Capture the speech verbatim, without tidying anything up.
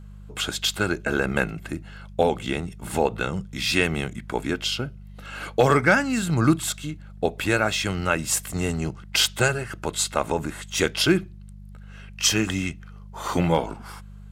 Przez cztery elementy, ogień, wodę, ziemię i powietrze, organizm ludzki opiera się na istnieniu czterech podstawowych cieczy, czyli humorów.